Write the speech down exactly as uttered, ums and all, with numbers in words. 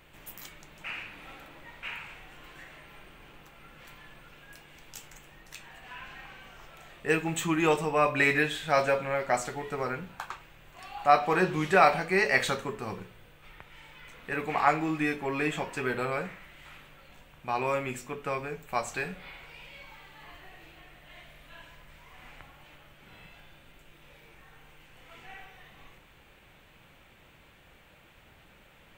এরকম ছুরি অথবা ব্লেডের সাহায্যে আপনারা কাজটা করতে পারেন। তারপরে দুইটা আঠাকে একসাথে করতে হবে, এরকম আঙ্গুল দিয়ে করলেই সবচেয়ে বেটার হয়। ভালোভাবে মিক্স করতে হবে ফার্স্টে।